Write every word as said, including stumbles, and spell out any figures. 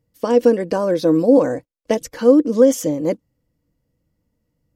five hundred dollars or more. That's code LISTEN at